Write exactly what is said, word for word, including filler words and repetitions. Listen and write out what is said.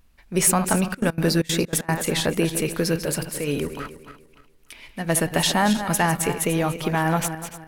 Viszont ami különbözőség az á cé és a dé cé között, az a céljuk. Nevezetesen az á cé célja a kiválasztás,